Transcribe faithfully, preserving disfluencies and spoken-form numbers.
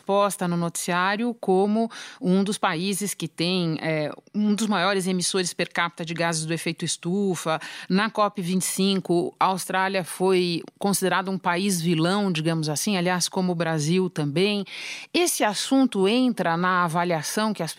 posta no noticiário como um dos países que tem é, um dos maiores emissores per capita de gases do efeito estufa. Na COP vinte e cinco, a Austrália foi considerada um país vilão, digamos assim, aliás, como o Brasil também. Esse assunto entra na avaliação que as